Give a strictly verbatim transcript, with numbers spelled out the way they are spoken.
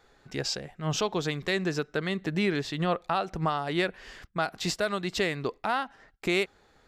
a sé. Non so cosa intende esattamente dire il signor Altmaier, ma ci stanno dicendo A che